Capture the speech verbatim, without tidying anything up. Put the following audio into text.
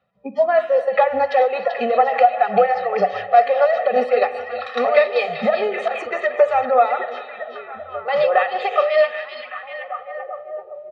Y póngase a secar una charolita y le van a quedar tan buenas como esas, para que no desperdicie gas. Muy ¿okay? bien. Ya mi salsita está empezando a... Vale, ¿cuánto se comió la